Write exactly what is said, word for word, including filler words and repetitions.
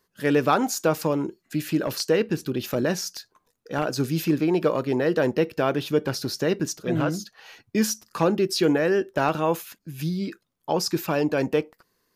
Relevanz davon, wie viel auf Staples du dich verlässt, ja, also wie viel weniger originell dein Deck dadurch wird, dass du Staples drin mhm. hast, ist konditionell darauf, wie ausgefallen dein Deck